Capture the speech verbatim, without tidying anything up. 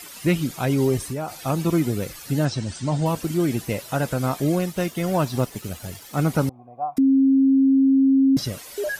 ぜひ iOS や Android でフィナンシェのスマホアプリを入れて新たな応援体験を味わってください。あなたの夢がフィナンシェ。